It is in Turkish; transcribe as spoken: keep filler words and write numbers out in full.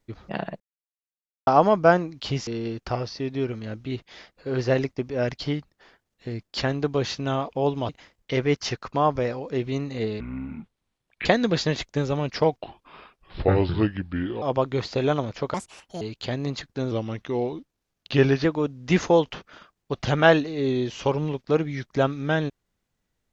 Yani Ama ben kesin tavsiye ediyorum ya, bir özellikle bir erkeğin e, kendi başına olma, eve çıkma ve o evin e, kendi başına çıktığın zaman çok fazla gibi ama gösterilen ama çok az. E, kendin çıktığın zamanki o gelecek o default, o temel e, sorumlulukları bir yüklenmen